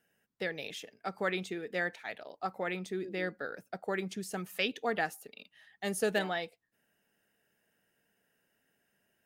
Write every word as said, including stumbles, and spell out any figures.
their nation, according to their title, according to their birth, according to some fate or destiny. And so then, yeah. like,